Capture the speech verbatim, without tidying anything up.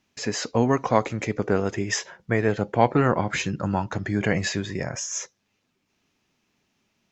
Its overclocking capabilities made it a popular option among computer enthusiasts.